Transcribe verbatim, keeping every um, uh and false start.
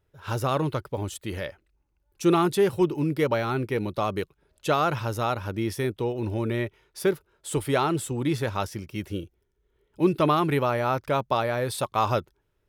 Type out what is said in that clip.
ہزاروں تک پہنچتی ہے۔ چنانچہ خود ان کے بیان کے مطابق چار ہزار حدیثیں تو انہوں نے صرف سفیان ثوری سے حاصل کی تھیں۔ ان تمام روایات کا پایۂ ثقاہت